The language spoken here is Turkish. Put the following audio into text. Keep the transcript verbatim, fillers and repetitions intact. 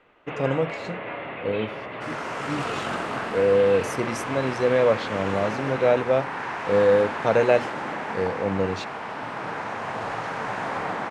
tanımak için e, ilk e, serisinden izlemeye başlaman lazım ve galiba e, paralel e, onların